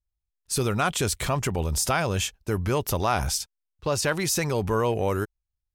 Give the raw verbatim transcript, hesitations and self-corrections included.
So they're not just comfortable and stylish, they're built to last. Plus, every single Burrow order